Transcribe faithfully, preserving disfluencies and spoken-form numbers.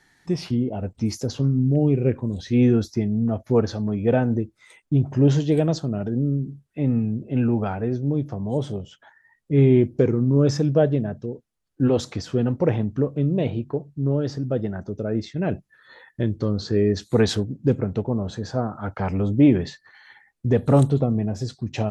Sí, artistas son muy reconocidos, tienen una fuerza muy grande, incluso llegan a sonar en, en- en lugares muy famosos. Eh, pero no es el vallenato, los que suenan, por ejemplo, en México, no es el vallenato tradicional. Entonces, por eso de pronto conoces a, a Carlos Vives. De pronto también has escuchado